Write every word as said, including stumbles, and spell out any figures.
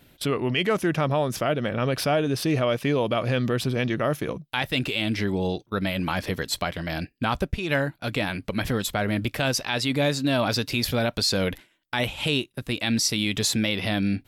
So when we go through Tom Holland's Spider-Man, I'm excited to see how I feel about him versus Andrew Garfield. I think Andrew will remain my favorite Spider-Man. Not the Peter, again, but my favorite Spider-Man, because as you guys know, as a tease for that episode, I hate that the M C U just made him